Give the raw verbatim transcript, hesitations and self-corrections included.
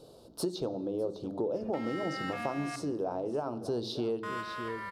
之前我们也有提过，哎，我们用什么方式来让这些这些